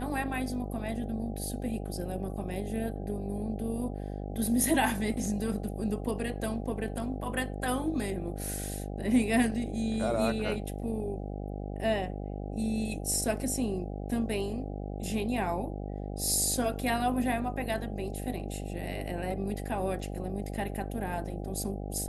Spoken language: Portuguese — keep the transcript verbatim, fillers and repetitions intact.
não é mais uma comédia do mundo dos super ricos, ela é uma comédia do mundo dos miseráveis, do, do, do pobretão, pobretão, pobretão mesmo, tá ligado? E, e aí, tipo, é, e só que assim, também genial, só que ela já é uma pegada bem diferente, já é, ela é muito caótica, ela é muito caricaturada, então são